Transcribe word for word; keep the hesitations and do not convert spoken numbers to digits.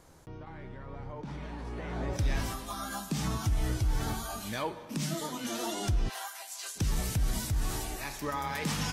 Sorry, girl, I hope you understand this, yeah. Nope. That's right.